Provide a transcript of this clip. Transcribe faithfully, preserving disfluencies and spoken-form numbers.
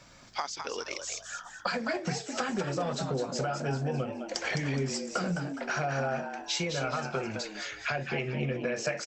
possibilities. I read this fabulous article once about this woman who is, um, her, she and her husband had been, you know, their sex